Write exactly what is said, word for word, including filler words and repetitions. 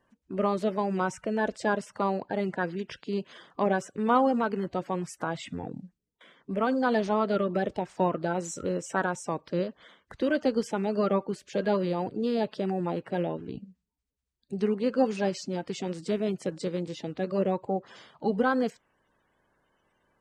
brązową maskę narciarską, rękawiczki oraz mały magnetofon z taśmą. Broń należała do Roberta Forda z Sarasoty, który tego samego roku sprzedał ją niejakiemu Michaelowi. drugiego września tysiąc dziewięćset dziewięćdziesiątego roku, ubrany w